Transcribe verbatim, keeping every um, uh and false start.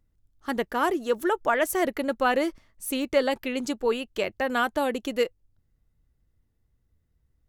அந்த கார் எவ்ளோ பழசா இருக்குன்னு பாரு, சீட் எல்லாம் கிழிஞ்சு போயி கெட்ட நாத்தம் அடிக்குது.